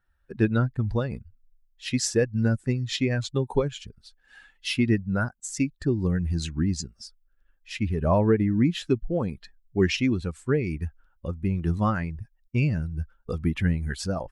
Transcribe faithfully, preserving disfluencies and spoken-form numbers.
but did not complain. She said nothing. She asked no questions. She did not seek to learn his reasons. She had already reached the point where she was afraid of being divined and of betraying herself.